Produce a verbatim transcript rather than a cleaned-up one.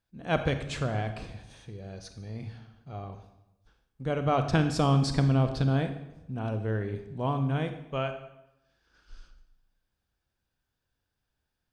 an epic track, if you ask me. Uh, we've got about ten songs coming up tonight. Not a very long night, but